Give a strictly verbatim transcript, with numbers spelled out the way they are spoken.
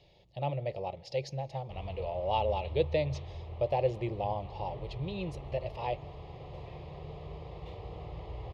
And I'm going to make a lot of mistakes in that time, and I'm going to do a lot, a lot of good things, but that is the long haul, which means that if I